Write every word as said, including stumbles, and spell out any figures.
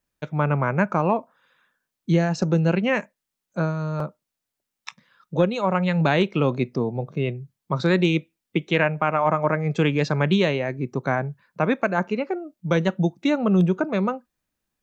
Ya ke mana-mana kalau, ya sebenarnya, eee, "Gua nih orang yang baik loh," gitu mungkin. Maksudnya di pikiran para orang-orang yang curiga sama dia ya gitu kan. Tapi pada akhirnya kan banyak bukti yang menunjukkan memang